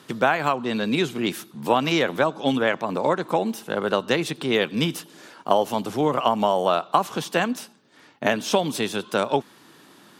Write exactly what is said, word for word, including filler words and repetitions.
bijhouden in de nieuwsbrief wanneer welk onderwerp aan de orde komt. We hebben dat deze keer niet al van tevoren allemaal uh, afgestemd. En soms is het uh, ook